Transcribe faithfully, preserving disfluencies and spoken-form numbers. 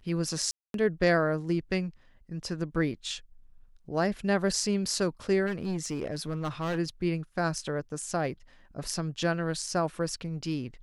He was a standard-bearer leaping into the breach. Life never seems so clear and easy as when the heart is beating faster at the sight of some generous self-risking deed.